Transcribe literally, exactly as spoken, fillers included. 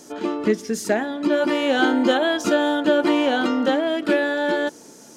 It's the sound of the under, sound of the underground.